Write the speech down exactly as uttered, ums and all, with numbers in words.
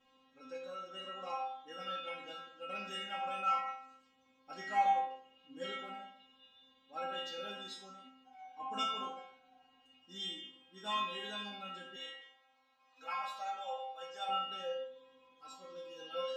ప్రతి ఒక్క దగ్గర కూడా ఏదైనా ఇట్లాంటి ఘటన జరిగినప్పుడైనా అధికారులు మేలుకొని వారిపై చర్యలు తీసుకొని అప్పుడప్పుడు ఈ విధానం ఏ విధంగా ఉందని చెప్పి గ్రామ స్థాయిలో వైద్యాలంటే హాస్పిటల్కి వెళ్ళాలి.